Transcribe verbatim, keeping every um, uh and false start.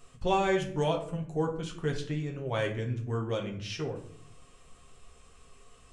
Supplies brought from Corpus Christi in wagons were running short.